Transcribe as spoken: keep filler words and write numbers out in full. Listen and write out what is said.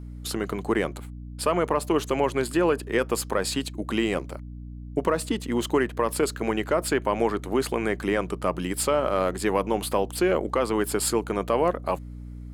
конкурентов. Самое простое, что можно сделать, это спросить у клиента. Упростить и ускорить процесс коммуникации поможет высланная клиенту таблица, где в одном столбце указывается ссылка на товар, а